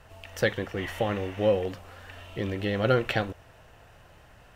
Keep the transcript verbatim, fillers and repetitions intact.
technically final world in the game. I don't count